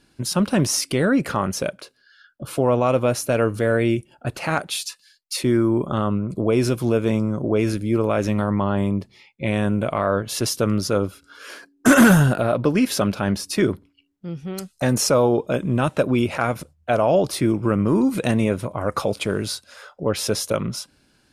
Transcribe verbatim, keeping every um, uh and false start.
sometimes scary concept for a lot of us that are very attached to um, ways of living, ways of utilizing our mind and our systems of uh, belief sometimes too. Mm-hmm. And so uh, not that we have at all to remove any of our cultures or systems,